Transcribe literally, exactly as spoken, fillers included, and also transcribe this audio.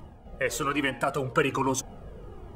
E sono diventato un pericoloso